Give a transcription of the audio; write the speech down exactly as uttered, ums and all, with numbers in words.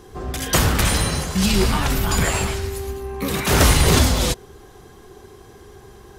You are fine.